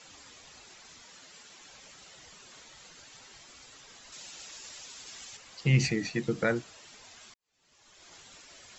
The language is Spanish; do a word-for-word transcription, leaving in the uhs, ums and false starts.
Sí, sí, sí, total.